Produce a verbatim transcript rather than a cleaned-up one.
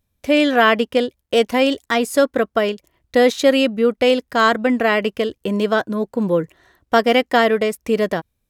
ethyl radical ethyl isopropyl tertiary butyl carbon radical എന്നിവ നോക്കുമ്പോൾ പകരക്കാരുടെ സ്ഥിരത